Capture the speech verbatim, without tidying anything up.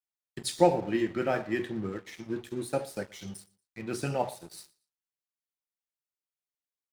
it's probably a good idea to merge the two subsections in the synopsis.